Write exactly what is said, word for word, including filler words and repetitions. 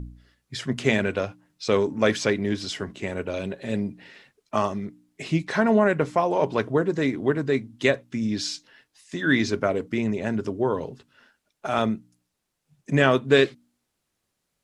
He's from Canada. So LifeSite News is from Canada. And, and um, he kind of wanted to follow up, like, where did they, where did they get these theories about it being the end of the world? Um, now that